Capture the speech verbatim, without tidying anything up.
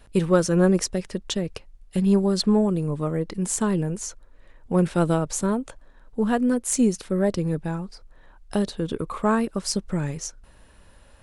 It was an unexpected check, and he was mourning over it in silence, when Father Absinthe, who had not ceased ferreting about, uttered a cry of surprise.